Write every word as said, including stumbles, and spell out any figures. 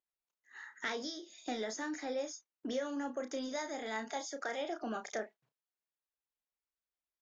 Allí, en Los Ángeles, vio una oportunidad de relanzar su carrera como actor.